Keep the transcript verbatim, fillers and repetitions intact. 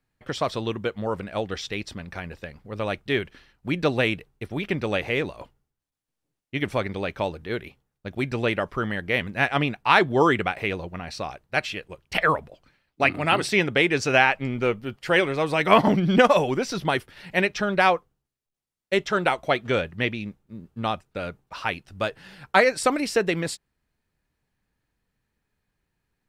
Microsoft's a little bit more of an elder statesman kind of thing, where they're like, dude, we delayed, if we can delay Halo, you can fucking delay Call of Duty. Like, we delayed our premiere game. And I mean, I worried about Halo when I saw it. That shit looked terrible. Like, mm-hmm. when I was seeing the betas of that and the, the trailers, I was like, oh no, this is my, f-. and it turned out, it turned out quite good. Maybe not the height, but I, somebody said they missed